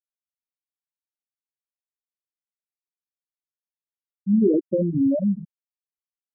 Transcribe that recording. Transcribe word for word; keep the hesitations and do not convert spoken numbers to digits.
Sim, eu tô